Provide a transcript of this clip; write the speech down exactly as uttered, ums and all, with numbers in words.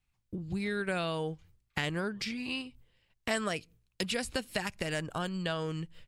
weirdo energy, and like just the fact that an unknown